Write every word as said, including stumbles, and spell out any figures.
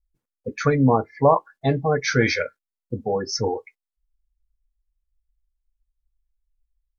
Between my flock and my treasure, the boy thought.